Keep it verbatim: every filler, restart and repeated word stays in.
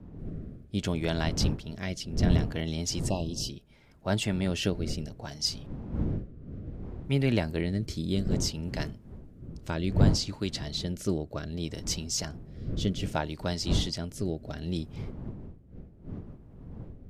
一种原来仅凭爱情将两个人联系在一起，完全没有社会性的关系。面对两个人的体验和情感，法律关系会产生自我管理的倾向，甚至法律关系是将自我管理